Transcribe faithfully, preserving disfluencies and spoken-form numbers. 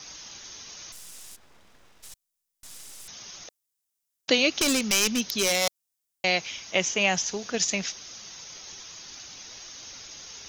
Tem aquele meme que é, é, é sem açúcar, sem